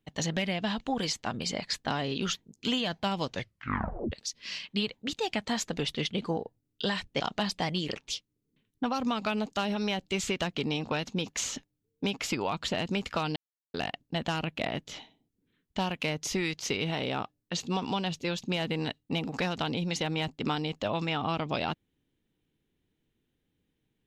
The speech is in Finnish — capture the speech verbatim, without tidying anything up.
että se menee vähän puristamiseksi tai just liian tavoitekkuudeksi, niin mitenkä tästä pystyisi niinku lähteä, päästään irti? No varmaan kannattaa ihan miettiä sitäkin, niinku, että miksi, miksi juoksee, että mitkä on ne, ne tärkeät, tärkeät syyt siihen. Ja sitten monesti just mietin, niin kuin kehotan ihmisiä miettimään niiden omia arvoja.